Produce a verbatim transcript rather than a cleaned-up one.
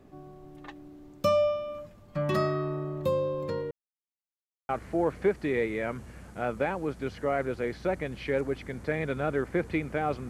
About four fifty a m Uh, that was described as a second shed which contained another fifteen thousand